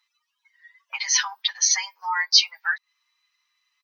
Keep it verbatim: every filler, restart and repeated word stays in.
It is home to the Saint Lawrence University.